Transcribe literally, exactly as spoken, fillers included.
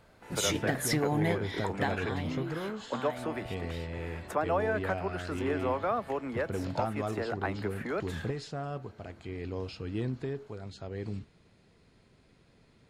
Und doch so wichtig. Zwei neue katholische Seelsorger wurden jetzt offiziell eingeführt.